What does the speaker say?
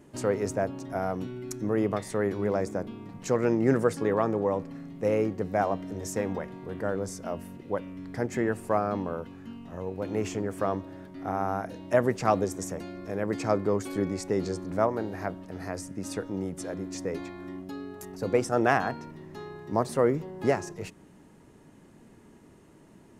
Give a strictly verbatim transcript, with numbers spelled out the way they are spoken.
Story is that um, Maria Montessori realized that children universally around the world, they develop in the same way, regardless of what country you're from or, or what nation you're from. Uh, every child is the same, and every child goes through these stages of development and, have, and has these certain needs at each stage. So based on that, Montessori, yes,